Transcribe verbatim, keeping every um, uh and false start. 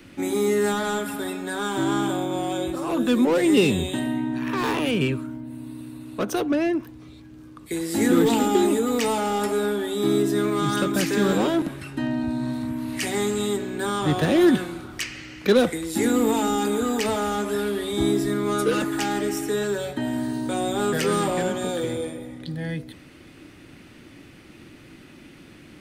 Oh, good morning. Hi. What's up, man? You were sleeping? You slept past your alarm? Are you tired? Get up. What's up? Good night.